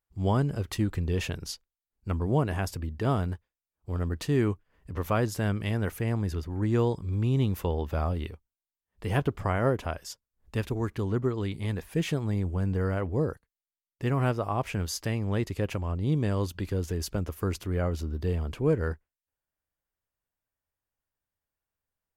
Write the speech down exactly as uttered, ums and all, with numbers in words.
one of two conditions. Number one, it has to be done, or number two, it provides them and their families with real, meaningful value. They have to prioritize. They have to work deliberately and efficiently when they're at work. They don't have the option of staying late to catch up on emails because they've spent the first three hours of the day on Twitter.